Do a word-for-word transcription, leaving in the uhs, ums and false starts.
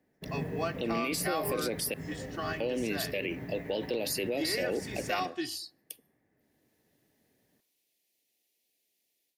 El ministre d'Afers Exteriors del ministeri, el qual té la seva seu a Atenes.